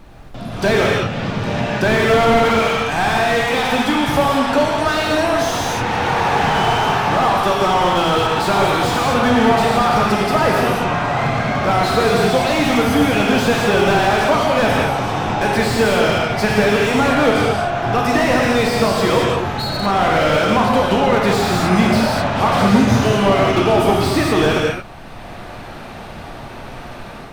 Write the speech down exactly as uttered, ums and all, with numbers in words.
Taylor. Taylor. Hij krijgt een duw van Koopmeiners. Nou, of dat nou een uh, zuivere schouderduw was, ik maak dat te betwijfelen. Daar spelen ze toch even met vuur en dus zegt uh, nee, hij wacht maar even. Het is, uh, zegt Taylor, in mijn rug. Dat idee had ik in eerste instantie ook. Maar uh, het mag toch door, het is niet hard genoeg om uh, de bal voor de zit te leggen.